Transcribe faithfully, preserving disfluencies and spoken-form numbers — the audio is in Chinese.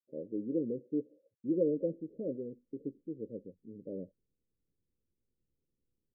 呃，就一个人吃，一个人光吃菜就能吃吃十块钱，明白了？